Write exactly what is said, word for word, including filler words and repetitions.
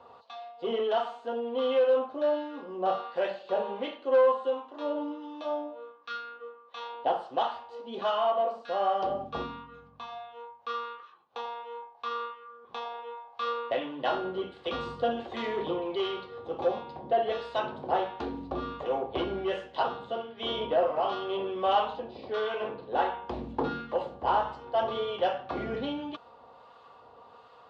Sie lassen ihren Brummer köchern mit großem Brummer. Das macht die Haber satt. Wenn dann die Pfingsten für ihn geht, so kommt der Dirk sagt weit, wohin wir's tanzen wieder ran in manchem schönen Kleid. Oft bat dann wieder für ihn